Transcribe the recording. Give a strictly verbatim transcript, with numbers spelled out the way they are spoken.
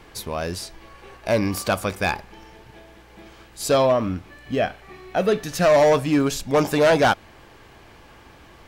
was and stuff like that. So um yeah, I'd like to tell all of you one thing I got.